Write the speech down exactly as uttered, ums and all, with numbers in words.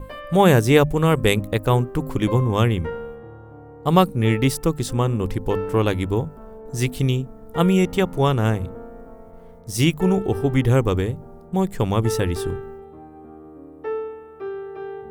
মই আজি আপোনাৰ বেংক একাউণ্টটো খুলিব নোৱাৰিম। আমাক নিৰ্দিষ্ট কিছুমান নথি-পত্ৰ লাগিব যিখিনি আমি এতিয়া পোৱা নাই। যিকোনো অসুবিধাৰ বাবে মই ক্ষমা বিচাৰিছোঁ।